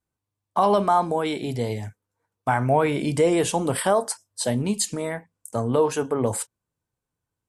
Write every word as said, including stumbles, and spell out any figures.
Allemaal mooie ideeën, maar mooie ideeën zonder geld zijn niets meer dan loze beloften.